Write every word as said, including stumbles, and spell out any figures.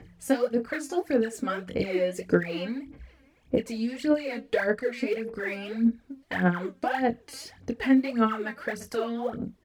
So the crystal for this month is green. It's usually a darker shade of green, um, but depending on the crystal,